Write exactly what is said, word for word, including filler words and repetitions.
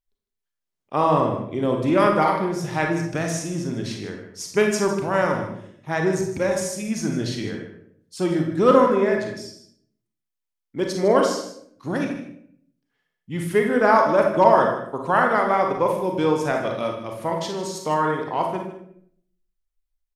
Um, you know, Deion Dawkins had his best season this year. Spencer Brown had his best season this year. So you're good on the edges. Mitch Morse, great. You figured out left guard. For crying out loud, the Buffalo Bills have a, a, a functional starting offense.